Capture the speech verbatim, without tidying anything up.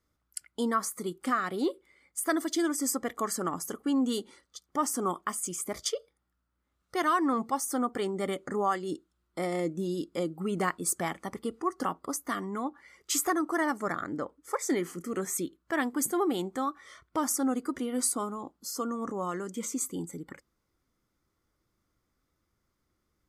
i nostri cari stanno facendo lo stesso percorso nostro, quindi possono assisterci, però non possono prendere ruoli eh, di eh, guida esperta, perché purtroppo stanno, ci stanno ancora lavorando. Forse nel futuro sì, però in questo momento possono ricoprire solo, solo un ruolo di assistenza di protezione.